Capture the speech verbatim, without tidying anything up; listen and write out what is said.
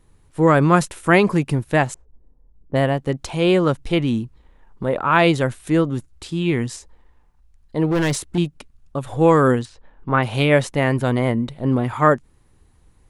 For I must frankly confess that at the tale of pity my eyes are filled with tears, and when I speak of horrors my hair stands on end, and my heart